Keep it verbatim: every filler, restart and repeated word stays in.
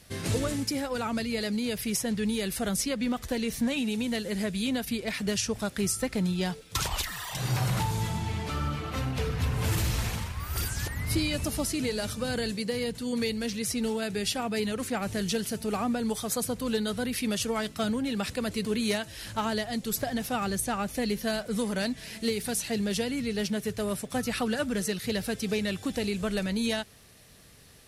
وانتهاء العملية الأمنية في سندونية الفرنسية بمقتل اثنين من الإرهابيين في إحدى الشقق السكنية. في تفاصيل الأخبار، البداية من مجلس نواب الشعب، بين رفعت الجلسة العامة المخصصة للنظر في مشروع قانون المحكمة الدولية على أن تستأنف على الساعة الثالثة ظهرا لفسح المجال للجنة التوافقات حول أبرز الخلافات بين الكتل البرلمانية